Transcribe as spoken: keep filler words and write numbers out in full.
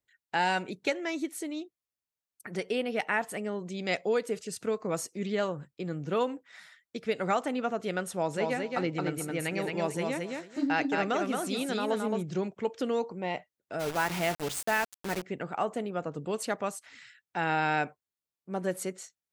Um, ik ken mijn gidsen niet. De enige aartsengel die mij ooit heeft gesproken was Uriel in een droom. Ik weet nog altijd niet wat dat die mens wou zeggen. zeggen. Allee, die, Allee, mens, die, die engel, engel wou zeggen. zeggen. Uh, ik heb hem wel gezien, gezien en alles in die droom klopte ook met uh, waar hij voor staat. Maar ik weet nog altijd niet wat dat de boodschap was. Uh, maar that's it.